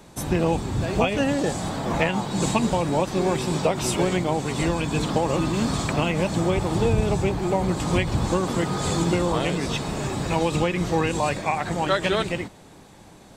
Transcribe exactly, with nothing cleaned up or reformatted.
Still, I, and the fun part was there were some ducks swimming over here in this corner, mm-hmm. and I had to wait a little bit longer to make the perfect mirror nice. image. And I was waiting for it like, ah, oh, come on, you gotta be kidding.